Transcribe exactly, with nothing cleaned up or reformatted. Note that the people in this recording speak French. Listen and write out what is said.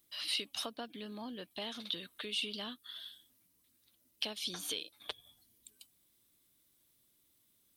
fut probablement le père de Kujula Kaffiset.